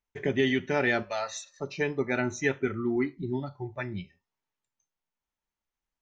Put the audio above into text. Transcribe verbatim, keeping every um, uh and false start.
Cerca di aiutare Abbas facendo garanzia per lui in una compagnia.